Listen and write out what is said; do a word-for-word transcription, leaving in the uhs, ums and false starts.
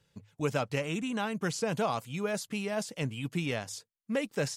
with up to eighty-nine percent off U S P S and U P S. Make the